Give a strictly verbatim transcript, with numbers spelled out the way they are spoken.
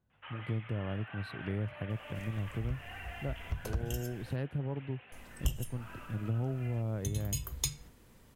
ممكن انت لو عليك مسؤوليات حاجات تعملها كده لا. وساعتها برضو انت كنت اللي هو يعني